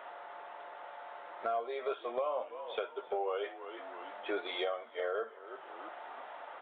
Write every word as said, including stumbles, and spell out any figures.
"Now leave us alone," said the boy to the young Arab.